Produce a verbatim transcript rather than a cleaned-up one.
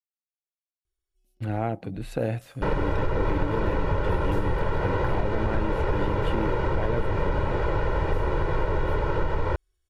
Ah, tudo certo. É muita correria, né? No dia a dia, muito trabalho em casa, mas a gente vai levando, né?